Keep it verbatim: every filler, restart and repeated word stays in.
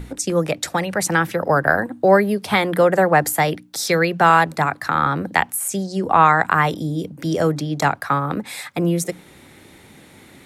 So you will get twenty percent off your order, or you can go to their website, curibod dot com. That's C U R I E B O D dot com, and use the